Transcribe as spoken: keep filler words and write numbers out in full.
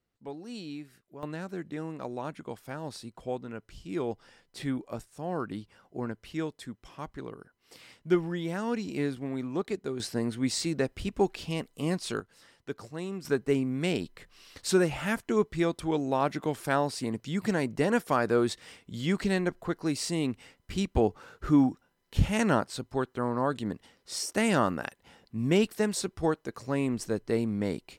believe, well, now they're doing a logical fallacy called an appeal to authority or an appeal to popular. The reality is, when we look at those things, we see that people can't answer the claims that they make, so they have to appeal to a logical fallacy. And if you can identify those, you can end up quickly seeing people who cannot support their own argument. Stay on that. Make them support the claims that they make.